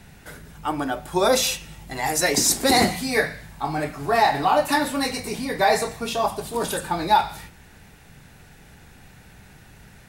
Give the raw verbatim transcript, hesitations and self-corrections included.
I'm gonna push, and as I spin here, I'm gonna grab. And a lot of times when I get to here, guys will push off the floor, start coming up.